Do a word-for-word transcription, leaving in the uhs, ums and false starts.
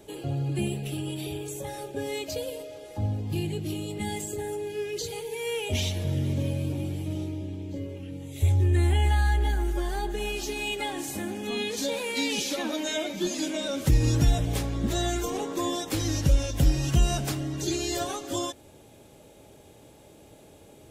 देखे सब जी फिर भी न समझे नड़ा नवाबी जी न समझे